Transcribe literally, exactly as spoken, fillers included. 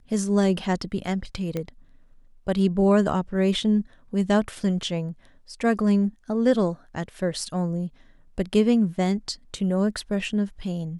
His leg had to be amputated, but he bore the operation without flinching, struggling a little at first only, but giving vent to no expression of pain.